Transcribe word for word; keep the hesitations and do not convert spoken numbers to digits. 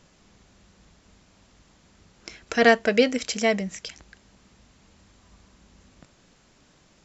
парад победы в челябинске